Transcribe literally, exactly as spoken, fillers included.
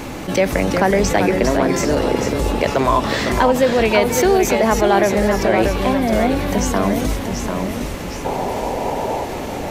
different colors that you're gonna want to get them all. I was able to get two, so they have a lot of inventory. And the sound, the sound.